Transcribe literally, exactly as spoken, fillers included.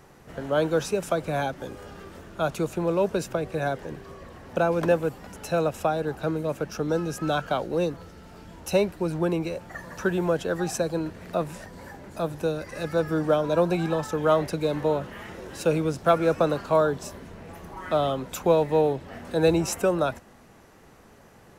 And Ryan Garcia fight could happen. Uh, Teofimo Lopez fight could happen. But I would never tell a fighter coming off a tremendous knockout win. Tank was winning it pretty much every second of of the of every round. I don't think he lost a round to Gamboa. So he was probably up on the cards um, twelve oh, and then he still knocked